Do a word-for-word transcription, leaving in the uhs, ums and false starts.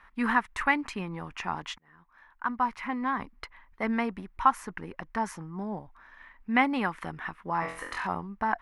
You have twenty in your charge now, and by tonight there may be possibly a dozen more. Many of them have wives at home, but